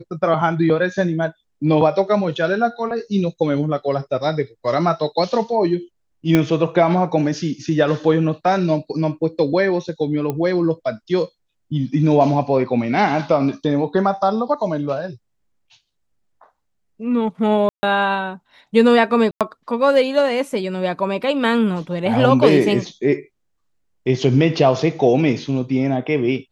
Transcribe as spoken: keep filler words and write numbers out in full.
está trabajando y ahora ese animal nos va a tocar mocharle la cola y nos comemos la cola hasta tarde, porque ahora mató cuatro pollos y nosotros qué vamos a comer si, si ya los pollos no están, no, no han puesto huevos, se comió los huevos, los partió y, y no vamos a poder comer nada. Entonces, tenemos que matarlo para comerlo a él. No joda. Yo no voy a comer co- cocodrilo de ese, yo no voy a comer caimán, no, tú eres Ah, loco, hombre, dicen. es, eh, eso es mechado, se come, eso no tiene nada que ver.